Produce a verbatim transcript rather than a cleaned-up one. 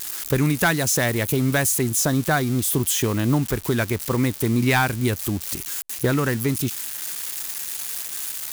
per un'Italia seria che investe in sanità e in istruzione, non per quella che promette miliardi a tutti. E allora il venti